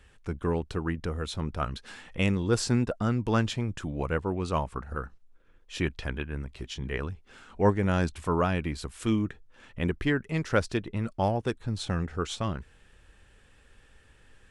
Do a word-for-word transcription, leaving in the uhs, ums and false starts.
the girl to read to her sometimes, and listened unblenching to whatever was offered her. She attended in the kitchen daily, organized varieties of food, and appeared interested in all that concerned her son.